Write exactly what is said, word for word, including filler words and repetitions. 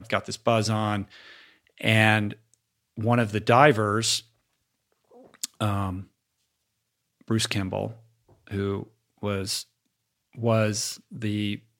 got this buzz on. And one of the divers, um, Bruce Kimball, who was was the